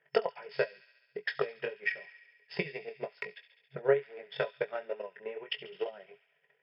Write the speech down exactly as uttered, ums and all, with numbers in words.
"Stop, I say!" exclaimed Derbyshire, seizing his musket, and raising himself behind the log near which he was lying.